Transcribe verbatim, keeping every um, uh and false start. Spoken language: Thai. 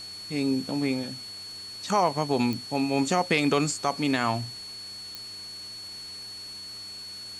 เพลงต้องเพลงชอบครับผมผมผมชอบเพลง Don't Stop Me Now